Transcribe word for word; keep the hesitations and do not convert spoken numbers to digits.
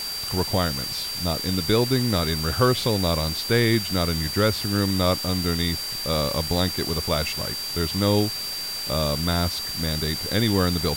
requirements. Not in the building, not in rehearsal, not on stage, not in your dressing room, not underneath uh, a blanket with a flashlight. There's no uh, mask mandate anywhere in the building.